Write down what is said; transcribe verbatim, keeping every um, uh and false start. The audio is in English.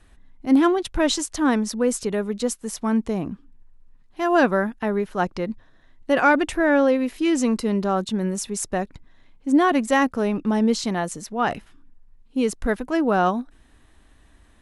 And how much precious time is wasted over just this one thing? However, I reflected, that arbitrarily refusing to indulge him in this respect is not exactly my mission as his wife. He is perfectly well,